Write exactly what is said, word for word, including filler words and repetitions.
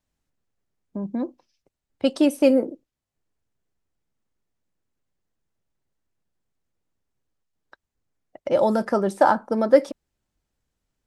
Hı hı. Peki senin e, ona kalırsa aklıma da